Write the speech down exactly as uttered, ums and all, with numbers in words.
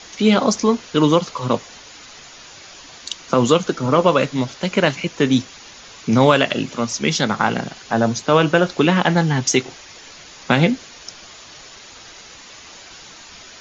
فيها اصلا غير وزاره الكهرباء. فوزاره الكهرباء بقت محتكره الحته دي، ان هو لا الترانسميشن على على مستوى البلد كلها انا اللي همسكه، فاهم؟